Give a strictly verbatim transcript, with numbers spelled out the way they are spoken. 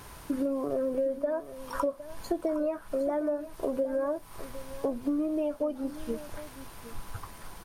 le D pour soutenir l'amendement numéro dix-huit.